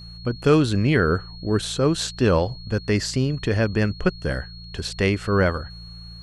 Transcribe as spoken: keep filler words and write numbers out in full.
But those nearer were so still that they seemed to have been put there to stay forever.